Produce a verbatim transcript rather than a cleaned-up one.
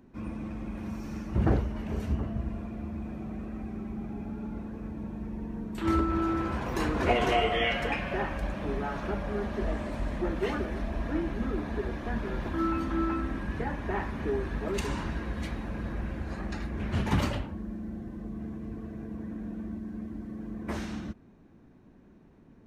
When boarding, please move to the center. Step back towards closing.